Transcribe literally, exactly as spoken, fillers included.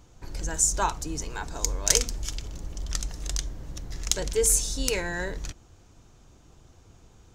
because I stopped using my Polaroid. But this here